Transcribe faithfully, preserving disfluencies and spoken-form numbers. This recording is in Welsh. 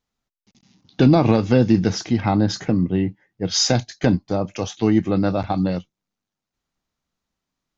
Dyna ryfedd i ddysgu hanes Cymru i'r set gyntaf dros ddwy flynedd a hanner.